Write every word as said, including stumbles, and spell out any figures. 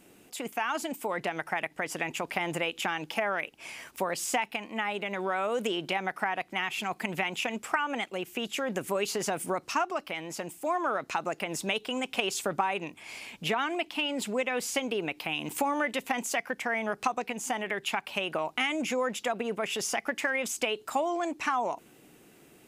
two thousand four Democratic presidential candidate John Kerry. For a second night in a row, the Democratic National Convention prominently featured the voices of Republicans and former Republicans making the case for Biden. John McCain's widow, Cindy McCain, former Defense Secretary and Republican Senator Chuck Hagel, and George W. Bush's Secretary of State, Colin Powell.